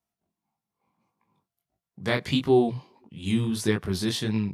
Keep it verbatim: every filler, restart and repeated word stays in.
that people use their position